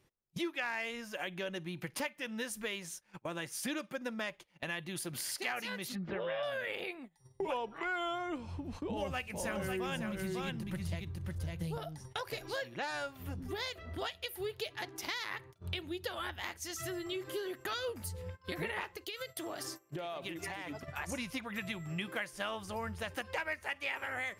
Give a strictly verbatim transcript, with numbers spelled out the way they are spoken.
You guys are going to be protecting this base while I suit up in the mech and I do some scouting missions boring. around. Oh, man. More like it sounds like fun because, fun you, get because you get to protect things well, okay, that you love. Red, what if we get attacked and we don't have access to the nuclear codes? You're going to have to give it to us. Yeah, get attacked. What do you think we're going to do? Nuke ourselves, Orange? That's the dumbest idea I've ever heard.